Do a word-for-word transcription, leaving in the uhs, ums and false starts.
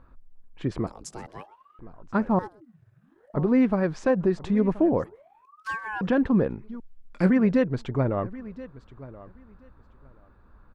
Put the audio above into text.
She smiled slightly. I thought... I believe I have said this to you before. Gentlemen. I really did, Mister Glenarm.